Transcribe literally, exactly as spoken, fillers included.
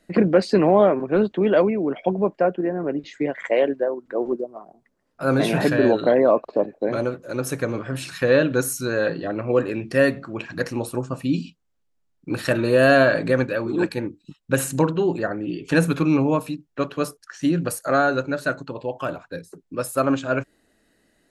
فكرة بس ان هو مسلسل طويل قوي، والحقبة بتاعته دي انا ماليش فيها، الخيال ده والجو ده ما انا ماليش يعني، في احب الخيال. الواقعية اكتر، فاهم؟ انا انا نفسي كمان ما بحبش الخيال، بس آه، يعني هو الانتاج والحاجات المصروفه فيه مخلياه جامد قوي، لكن بس برضو يعني في ناس بتقول ان هو فيه بلوت تويست كتير، بس انا ذات نفسي انا كنت بتوقع الاحداث، بس انا مش عارف